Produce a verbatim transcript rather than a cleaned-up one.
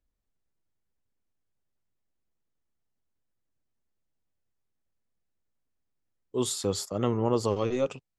بص يا اسطى، انا من وانا صغير